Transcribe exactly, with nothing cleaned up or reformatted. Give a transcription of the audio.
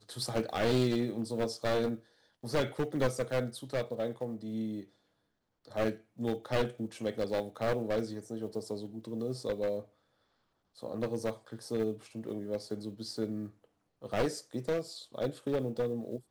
Du tust halt Ei und sowas rein. Muss halt gucken, dass da keine Zutaten reinkommen, die halt nur kalt gut schmecken. Also Avocado weiß ich jetzt nicht, ob das da so gut drin ist, aber so andere Sachen kriegst du bestimmt irgendwie was hin. So ein bisschen Reis, geht das? Einfrieren und dann im Ofen